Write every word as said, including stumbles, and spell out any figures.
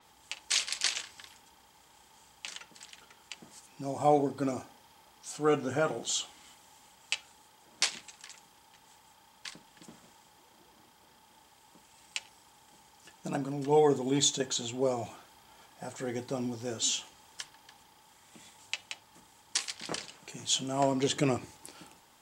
Know how we're going to thread the heddles. Then I'm going to lower the leaf sticks as well after I get done with this. Okay, so now I'm just going to